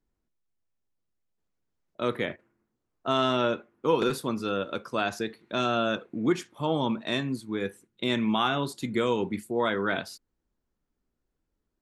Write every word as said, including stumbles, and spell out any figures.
Okay. Uh, oh, this one's a, a classic. Uh, which poem ends with "and miles to go before I rest"?